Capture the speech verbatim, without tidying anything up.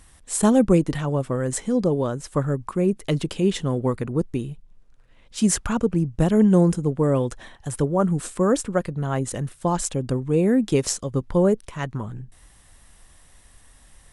Celebrated, however, as Hilda was for her great educational work at Whitby, she's probably better known to the world as the one who first recognized and fostered the rare gifts of the poet Caedmon.